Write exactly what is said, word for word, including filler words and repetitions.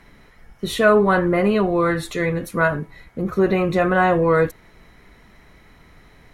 The show won many awards during its run, including Gemini Awards.